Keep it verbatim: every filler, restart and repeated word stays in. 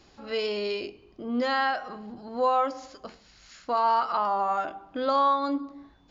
We networks for a long